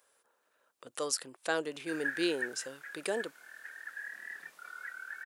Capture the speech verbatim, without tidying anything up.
But those confounded human beings have begun to